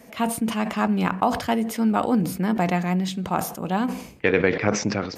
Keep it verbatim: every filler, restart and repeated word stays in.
Katzentag haben ja auch Tradition bei uns, ne, bei der Rheinischen Post, oder? Ja, der Weltkatzentag ist